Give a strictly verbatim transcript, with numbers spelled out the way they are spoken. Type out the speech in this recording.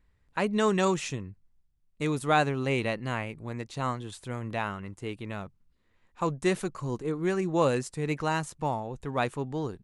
I'd no notion, it was rather late at night when the challenge was thrown down and taken up, how difficult it really was to hit a glass ball with a rifle bullet.